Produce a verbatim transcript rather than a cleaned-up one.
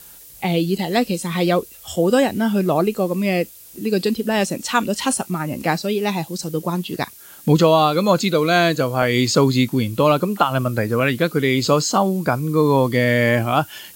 誒議題咧，其實係有好多人啦去攞呢個咁嘅呢個津貼咧，有成差唔多七十萬人㗎，所以咧係好受到關注㗎。冇錯啊，咁我知道咧就係數字固然多啦，咁但係問題就係咧，而家佢哋所收緊嗰個嘅嚇